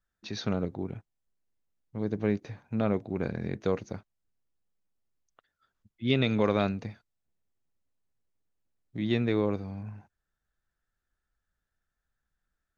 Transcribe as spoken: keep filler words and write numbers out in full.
Sí, es una locura. ¿Lo que te perdiste? Una locura de, de torta. Bien engordante. Bien de gordo.